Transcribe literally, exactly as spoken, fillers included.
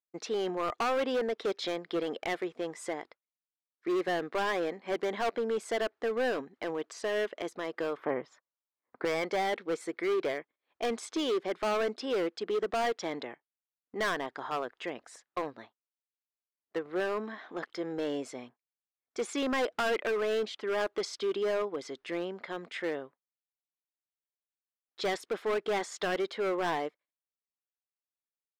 and team were already in the kitchen getting everything set. Reva and Brian had been helping me set up the room and would serve as my gophers. Granddad was the greeter, and Steve had volunteered to be the bartender. Non-alcoholic drinks only. The room looked amazing. To see my art arranged throughout the studio was a dream come true. Just before guests started to arrive,